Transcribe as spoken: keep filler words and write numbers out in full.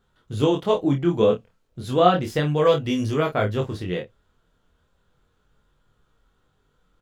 যৌথ উদ্যোগত যোৱা ডিচেম্বৰত দিনযোৰা কাৰ্যসূচীৰে